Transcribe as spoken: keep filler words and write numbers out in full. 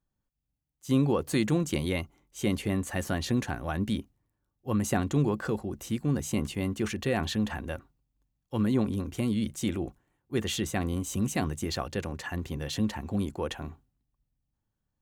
经过最终检验，线圈才算生产完毕。我们向中国客户提供的线圈就是这样生产的。我们用影片予以记录，为的是向您形象地介绍这种产品的生产工艺过程。